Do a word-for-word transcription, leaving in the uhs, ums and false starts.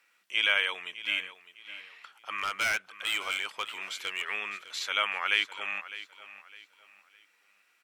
إلى يوم الدين. أما بعد، أيها الإخوة المستمعون، السلام عليكم